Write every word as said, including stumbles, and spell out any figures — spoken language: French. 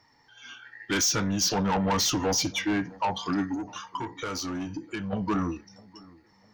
Les Samis sont néanmoins souvent situés entre le groupe caucasoïde et mongoloïde.